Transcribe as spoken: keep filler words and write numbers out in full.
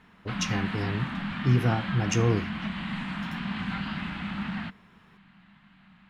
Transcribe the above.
champion Eva Majoli.